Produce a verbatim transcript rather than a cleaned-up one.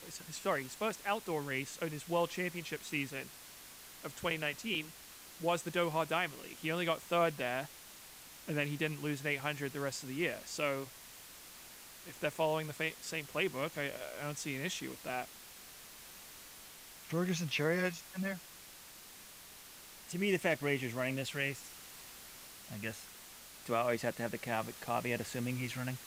sorry, his first outdoor race in his World Championship season of twenty nineteen was the Doha Diamond League. He only got third there, and then he didn't lose an eight hundred the rest of the year. So if they're following the fa- same playbook, I, I don't see an issue with that. Ferguson Chariot in there? To me, the fact Razor's running this race, I guess, do I always have to have the caveat assuming he's running?